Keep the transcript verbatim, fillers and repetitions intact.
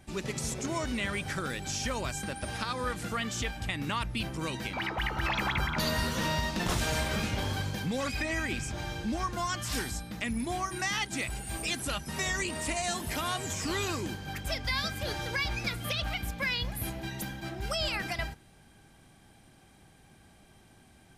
With extraordinary courage, show us that the power of friendship cannot be broken. More fairies, more monsters, and more magic! It's a fairy tale come true! To those who threaten the sacred springs, we're gonna...